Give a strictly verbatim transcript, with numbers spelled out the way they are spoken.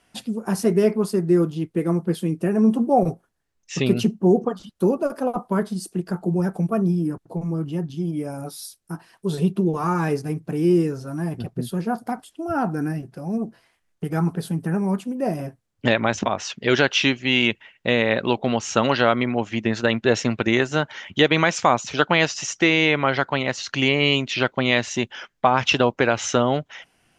acho que essa ideia que você deu de pegar uma pessoa interna é muito bom, porque te Sim, poupa de toda aquela parte de explicar como é a companhia, como é o dia a dia, as- a- os rituais da empresa, né? Que a uhum. pessoa já está acostumada, né? Então, pegar uma pessoa interna é uma ótima ideia. É mais fácil. Eu já tive é, locomoção, já me movi dentro da, em- dessa empresa e é bem mais fácil. Já conhece o sistema, já conhece os clientes, já conhece parte da operação.